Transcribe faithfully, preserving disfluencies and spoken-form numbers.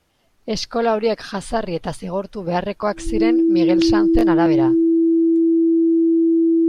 Eskola horiek jazarri eta zigortu beharrekoak ziren Miguel Sanzen arabera.